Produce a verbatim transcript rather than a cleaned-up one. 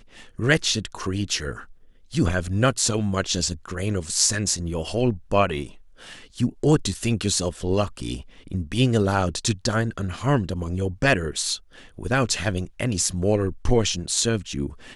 Wretched creature, you have not so much as a grain of sense in your whole body. You ought to think yourself lucky in being allowed to dine unharmed among your betters, without having any smaller portion served you